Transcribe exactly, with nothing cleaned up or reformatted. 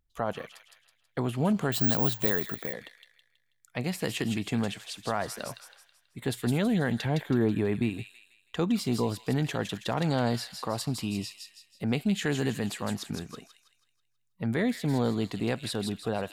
project. There was one person that was very prepared. I guess that shouldn't be too much of a surprise, though, because for nearly her entire career at U A B, Toby Siegel has been in charge of dotting I's, crossing T's, and making sure that events run smoothly. And very similarly to the episode we put out a